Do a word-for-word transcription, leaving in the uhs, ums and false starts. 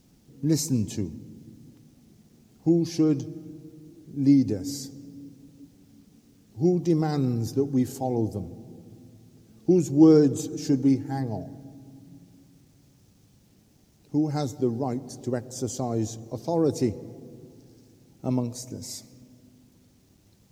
listen to? Who should lead us? Who demands that we follow them? Whose words should we hang on? Who has the right to exercise authority amongst us?